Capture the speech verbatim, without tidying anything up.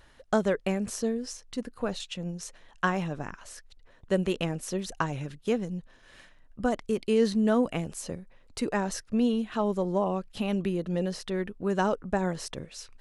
other answers to the questions I have asked than the answers I have given, but it is no answer to ask me how the law can be administered without barristers.